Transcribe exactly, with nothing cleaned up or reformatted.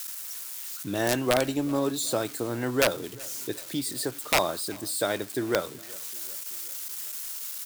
Man riding a motorcycle on a road with pieces of cars at the side of the road.